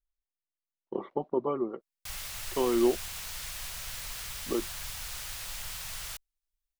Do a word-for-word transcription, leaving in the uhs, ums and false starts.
Franchement, pas mal, ouais. T'as raison. Bah,